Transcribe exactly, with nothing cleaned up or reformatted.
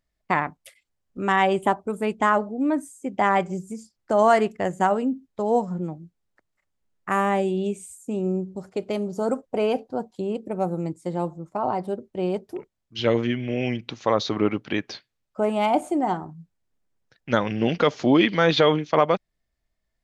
Tá. Mas aproveitar algumas cidades históricas ao entorno, aí sim, porque temos Ouro Preto aqui, provavelmente você já ouviu falar de Ouro Preto. Já ouvi muito falar sobre Ouro Preto. Conhece, não? Não, nunca fui, mas já ouvi falar bastante.